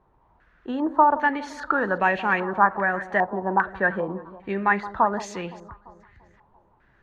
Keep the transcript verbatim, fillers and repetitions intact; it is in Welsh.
Un ffordd annisgwyl y bai rhai'n rhagweld defnydd y mapio hyn yw maes polisi.